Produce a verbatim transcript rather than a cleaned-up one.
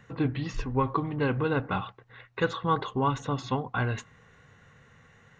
deux BIS voie Communale Bonaparte, quatre-vingt-trois, cinq cents à La Seyrie